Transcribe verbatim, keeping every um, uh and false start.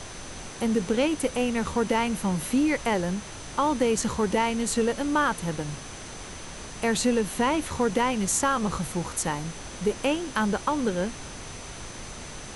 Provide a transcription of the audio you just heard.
en de breedte ener gordijn van vier ellen. Al deze gordijnen zullen een maat hebben. Er zullen vijf gordijnen samengevoegd zijn, de een aan de andere,